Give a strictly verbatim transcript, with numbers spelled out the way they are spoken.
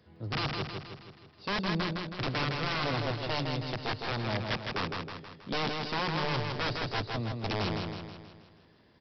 Здравствуйте! Сегодня мы продолжаем изучение ситуационного подхода. И сегодня у нас два ситуационных приема.